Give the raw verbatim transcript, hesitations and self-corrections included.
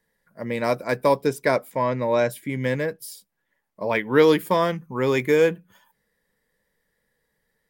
I mean, I, I thought this got fun the last few minutes. Like, really fun, really good.